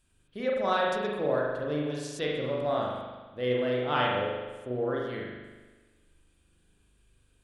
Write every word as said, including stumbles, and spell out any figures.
He applied to the court till he was sick of applying. They lay idle four years.